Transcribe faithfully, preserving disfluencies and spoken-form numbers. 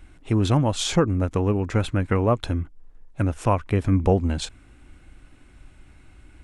He was almost certain that the little dressmaker loved him, and the thought gave him boldness.